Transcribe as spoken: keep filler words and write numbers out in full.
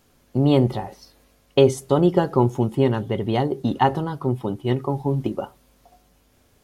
Mientras, es tónica con función adverbial y átona con función conjuntiva.